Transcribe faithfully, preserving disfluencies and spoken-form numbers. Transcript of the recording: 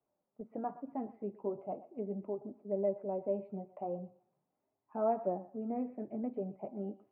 The somatosensory cortex is important for the localization of pain. However, we know from imaging techniques